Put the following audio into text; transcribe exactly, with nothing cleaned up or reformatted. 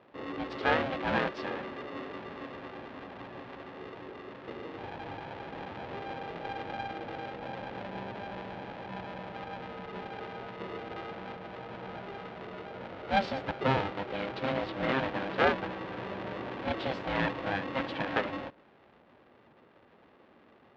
It's time to come outside. This is the bulb that the antennas mounted on top of, which is there for extra height.